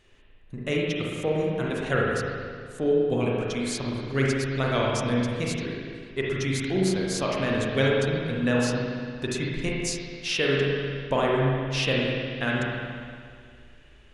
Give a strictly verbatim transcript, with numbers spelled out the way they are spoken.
An age of folly and of heroism, for while it produced some of the greatest blackguards known to history, it produced also such men as Wellington and Nelson, the two Pitts, Sheridan, Byron, Shelley, and